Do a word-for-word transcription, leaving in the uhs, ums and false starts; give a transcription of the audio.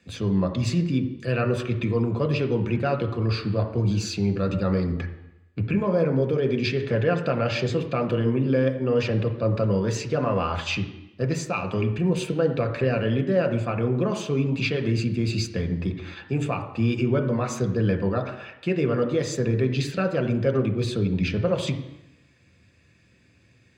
Insomma, i siti erano scritti con un codice complicato e conosciuto a pochissimi praticamente. Il primo vero motore di ricerca in realtà nasce soltanto nel millenovecentottantanove e si chiamava Archie ed è stato il primo strumento a creare l'idea di fare un grosso indice dei siti esistenti. Infatti i webmaster dell'epoca chiedevano di essere registrati all'interno di questo indice, però si